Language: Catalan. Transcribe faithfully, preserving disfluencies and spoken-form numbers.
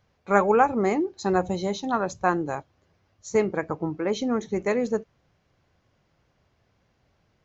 Regularment se n'afegeixen a l'estàndard, sempre que compleixin uns criteris determinats.